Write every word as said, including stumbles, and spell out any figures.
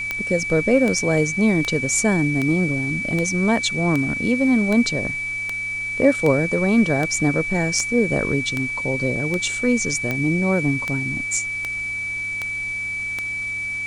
because Barbados lies nearer to the sun than England and is much warmer, even in winter. Therefore, the raindrops never pass through that region of cold air which freezes them in northern climates.